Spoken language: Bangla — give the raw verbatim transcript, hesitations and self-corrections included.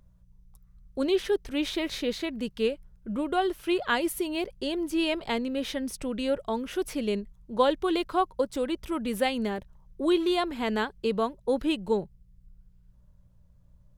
ঊনিশশো ত্রিশের শেষের দিকে রুডল্ফ ফ্রি আইসিঙের এমজিএম অ্যানিমেশন স্টুডিওর অংশ ছিলেন গল্প লেখক ও চরিত্র ডিজাইনার উইলিয়াম হ্যানা এবং অভিজ্ঞ।